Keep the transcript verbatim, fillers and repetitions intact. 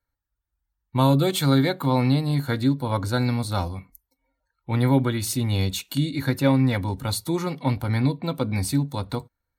Молодой человек в волнении ходил по вокзальному залу. У него были синие очки, и хотя он не был простужен, он поминутно подносил платок